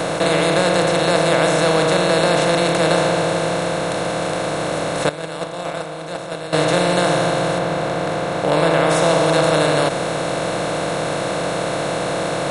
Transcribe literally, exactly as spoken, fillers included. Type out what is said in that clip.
عبادة الله عز وجل لا شريك له، فمن أطاعه دخل الجنة ومن عصاه دخل النار.